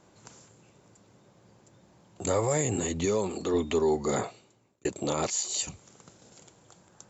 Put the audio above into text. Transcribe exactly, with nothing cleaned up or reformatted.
давай найдем друг друга пятнадцать